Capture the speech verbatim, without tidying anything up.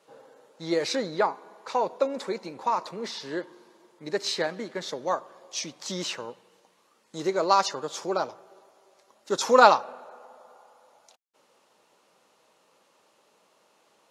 也是一样，靠蹬腿顶胯，同时你的前臂跟手腕去击球，你这个拉球就出来了，就出来了。